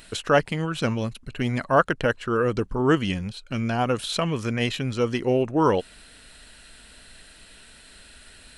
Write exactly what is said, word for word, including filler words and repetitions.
a striking resemblance between the architecture of the Peruvians and that of some of the nations of the Old World.